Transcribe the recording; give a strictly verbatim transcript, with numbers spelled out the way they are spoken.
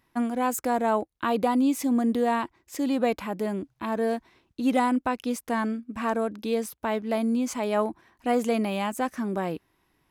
राजगाराव आयदानि सोमोन्दोआ सोलिबाय थादों आरो ईरान पाकिस्तान भारत गेस पाइपलाइननि सायाव रायज्लायनाया जाखांबाय।